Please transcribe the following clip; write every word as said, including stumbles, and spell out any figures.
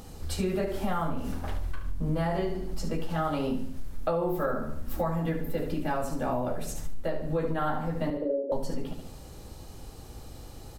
to the county, netted to the county over four hundred fifty thousand dollars that would not have been available to the county.